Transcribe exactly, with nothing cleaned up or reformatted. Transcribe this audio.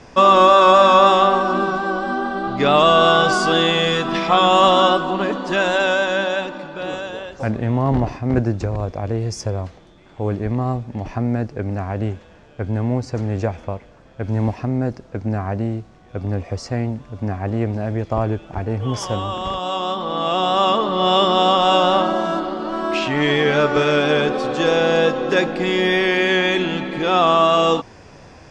قاصد حضرتك بس. الإمام محمد الجواد عليه السلام هو الإمام محمد بن علي بن موسى بن جعفر بن محمد بن علي بن الحسين بن علي بن أبي طالب عليهم السلام. شيبة جدك الكاظم